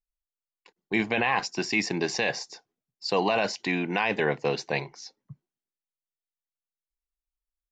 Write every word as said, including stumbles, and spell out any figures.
We've been asked to cease and desist, so let us do neither of those things.